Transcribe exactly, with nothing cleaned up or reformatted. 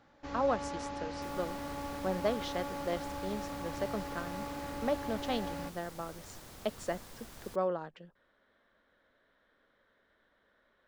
Our sisters, though, when they shed their skins the second time, make no change in their bodies, except to grow larger.